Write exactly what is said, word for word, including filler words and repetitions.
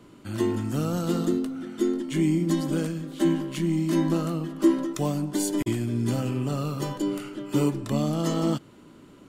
And the dreams that you dream of once in a lullaby.